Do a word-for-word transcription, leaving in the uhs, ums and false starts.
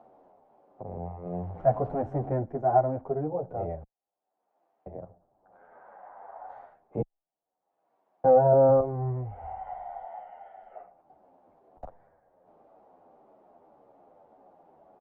Ekkor még szintén tizenhárom év körül voltál? Igen. Igen. Um,